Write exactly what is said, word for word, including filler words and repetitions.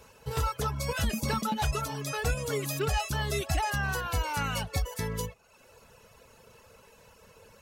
Nueva compuesta para todo el Perú y Sudamérica.